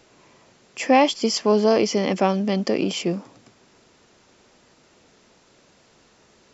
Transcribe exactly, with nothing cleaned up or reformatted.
thrash disposal is an environmental issue